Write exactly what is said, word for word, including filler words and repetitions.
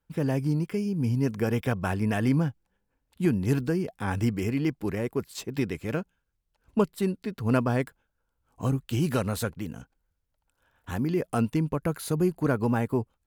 का लागि निकै मिहिनेत गरेका बालीनालीमा यो निर्दयी आँधीबेहरीले पुऱ्याएको क्षति देखेर म चिन्तित हुनबाहेक अरू केही गर्न सक्दिनँ। हामीले अन्तिम पटक सबै कुरा गुमाएको